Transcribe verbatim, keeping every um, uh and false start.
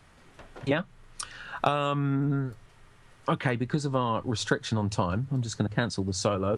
Yeah. Um, okay, because of our restriction on time, I'm just going to cancel the solo.